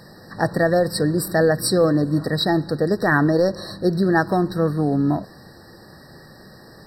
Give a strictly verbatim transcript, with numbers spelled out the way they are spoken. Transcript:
attraverso l'installazione di trecento telecamere e di una control room.